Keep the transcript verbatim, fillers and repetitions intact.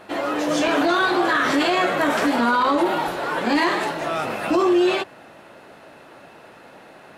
Chegando na reta final, né? Domingo.